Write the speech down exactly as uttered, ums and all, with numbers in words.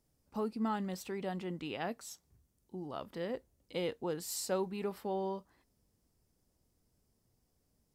Pokemon Mystery Dungeon D X. Loved it. It was so beautiful.